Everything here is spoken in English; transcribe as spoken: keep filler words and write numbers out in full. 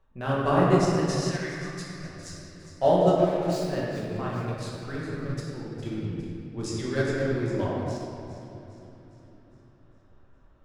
Now by this necessary consequence, all the people spent in finding a supreme principle of duty was irrevocably lost.